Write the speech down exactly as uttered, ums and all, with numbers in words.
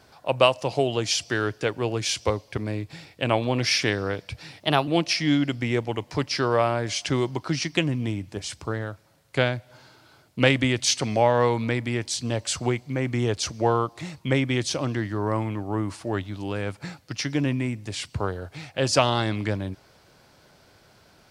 about the Holy Spirit that really spoke to me, and I want to share it. And I want you to be able to put your eyes to it because you're going to need this prayer, okay? Maybe it's tomorrow, maybe it's next week, maybe it's work, maybe it's under your own roof where you live, but you're going to need this prayer as I am going to.